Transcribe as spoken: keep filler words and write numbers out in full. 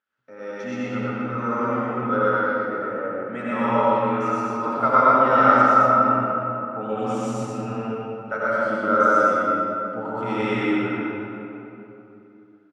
É, tinha quando eu era menor, criança, só ficava ameaça assim, com o ensino daqui do Brasil, porque